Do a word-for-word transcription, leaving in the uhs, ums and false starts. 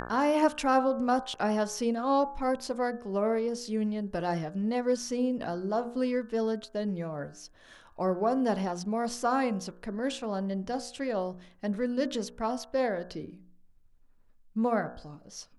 I have traveled much, I have seen all parts of our glorious Union, but I have never seen a lovelier village than yours, or one that has more signs of commercial and industrial and religious prosperity. More applause.